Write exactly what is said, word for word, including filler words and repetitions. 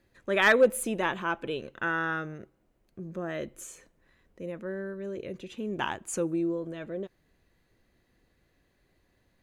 Like, I would see that happening, um, but they never really entertained that, so we will never know.